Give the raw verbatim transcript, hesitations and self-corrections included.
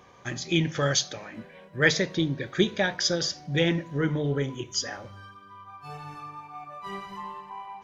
once in first time, resetting the quick access, then removing itself.